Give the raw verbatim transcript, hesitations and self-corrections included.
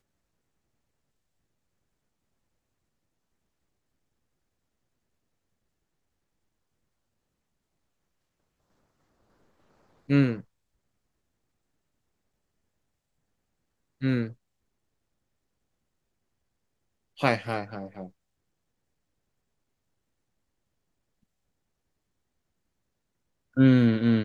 うん、うん。はいはいはいはい。うんうん